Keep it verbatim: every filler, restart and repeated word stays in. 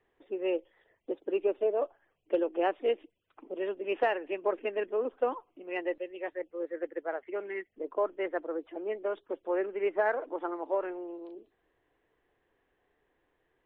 así de, de desperdicio cero, que lo que hace es pues, utilizar el cien por ciento del producto y mediante técnicas de, pues, de preparaciones, de cortes, de aprovechamientos, pues poder utilizar, pues a lo mejor en